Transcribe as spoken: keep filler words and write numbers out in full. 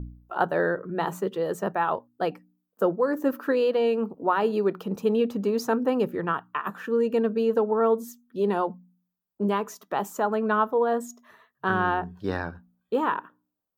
other messages about like the worth of creating, why you would continue to do something if you're not actually going to be the world's, you know, next best-selling novelist. Uh, mm, yeah. Yeah.